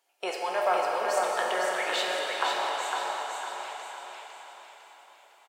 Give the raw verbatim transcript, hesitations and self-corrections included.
is one of our most underappreciated.